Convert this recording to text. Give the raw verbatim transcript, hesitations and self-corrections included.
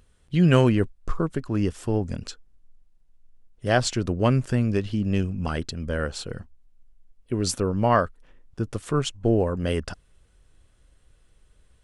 You know you're perfectly effulgent." He asked her the one thing that he knew might embarrass her. It was the remark that the first bore made to